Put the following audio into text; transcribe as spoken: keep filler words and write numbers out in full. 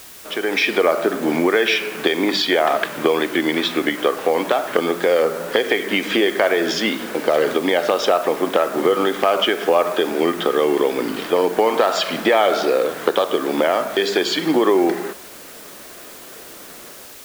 Cerem și de la Târgu Mureș demisia domnului prim-ministru Victor Ponta, pentru că efectiv fiecare zi în care domnia sa se află în fruntea guvernului face foarte mult rău României. Domnul Ponta sfidează pe toată lumea, este singurul